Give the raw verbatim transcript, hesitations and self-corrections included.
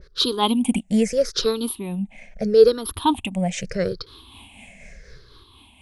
She led him to the easiest chair in his room and made him as comfortable as she could.